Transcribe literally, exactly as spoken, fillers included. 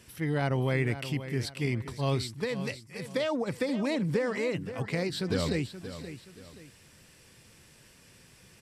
figure out a way to keep this game close. They, they, if they if they win, they're in. Okay, so this yeah. is a.